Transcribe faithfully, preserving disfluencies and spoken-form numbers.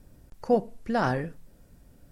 kopplar